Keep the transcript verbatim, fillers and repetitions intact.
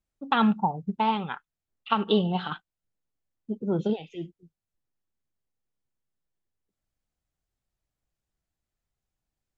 ส้มตำของคุณแป้งอะทำเองไหมคะหรือส่วนใหญ่ซื้อ